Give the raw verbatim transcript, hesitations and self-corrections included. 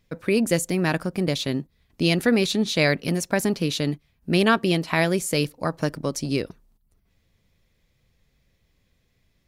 a pre-existing medical condition, the information shared in this presentation may not be entirely safe or applicable to you.